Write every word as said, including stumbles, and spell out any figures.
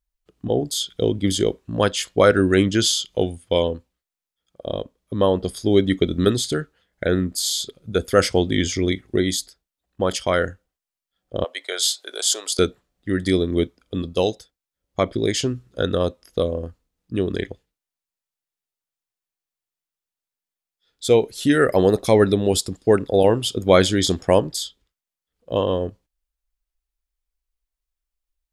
modes. It gives you much wider ranges of uh, uh, amount of fluid you could administer, and the threshold is usually raised much higher uh, because it assumes that you're dealing with an adult population and not uh, neonatal. So here I want to cover the most important alarms, advisories, and prompts. Uh,